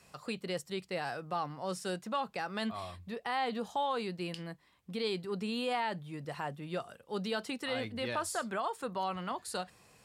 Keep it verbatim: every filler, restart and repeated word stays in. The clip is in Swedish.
skit i det, stryk det, bam, och så tillbaka. Men ja. du, är, du har ju din grej och det är ju det här du gör. Och det, jag tyckte det, det passar bra för barnen också.